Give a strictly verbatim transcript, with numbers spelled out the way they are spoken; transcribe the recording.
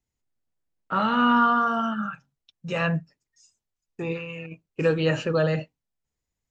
Ah, ya sé. Creo que ya sé cuál es.